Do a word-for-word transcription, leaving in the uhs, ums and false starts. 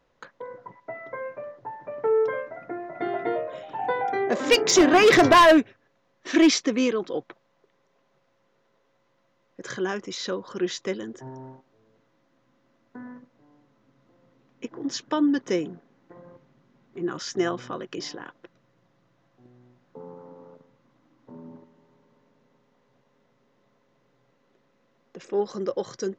Een fikse regenbui frist de wereld op. Het geluid is zo geruststellend. Ik ontspan meteen en al snel val ik in slaap. De volgende ochtend